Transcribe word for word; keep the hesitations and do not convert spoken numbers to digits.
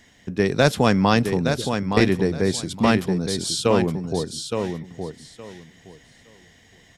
That's why mindfulness, that's why day-to-day basis, mindfulness is so important. So important.